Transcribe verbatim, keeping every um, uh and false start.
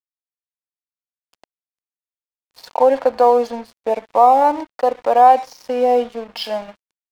сколько должен Сбербанк корпорации юджин